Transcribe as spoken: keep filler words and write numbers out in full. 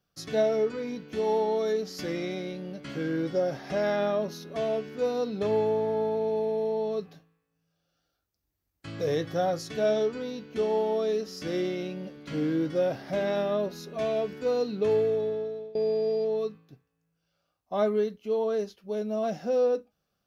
Go rejoicing to the house of the Lord. Let us go rejoicing to the house of the Lord. I rejoiced when I heard